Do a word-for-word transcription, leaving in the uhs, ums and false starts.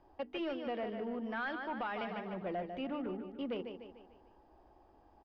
ಪ್ರತಿಯೊಂದರಲ್ಲೂ ನಾಲ್ಕು ಬಾಳೆಹಣ್ಣುಗಳ ತಿರುಳು ಇವೆ.